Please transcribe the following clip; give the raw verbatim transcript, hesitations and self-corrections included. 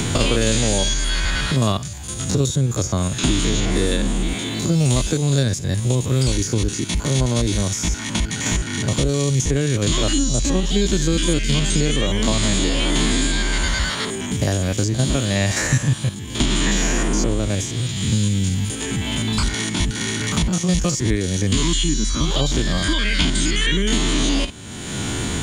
これもう今超春夏さん聞いてるんで、これも全く問題ないですね。もうこれも理想です。このままいきます。まあ、これを見せられればいいか。まあ、長期で言うと状況が気持ちでやるからあんま変わらないんで。いやでもやっぱ時間かかるね。しょうがないですね。うん。それに倒してくれるよね、全部。倒してるな。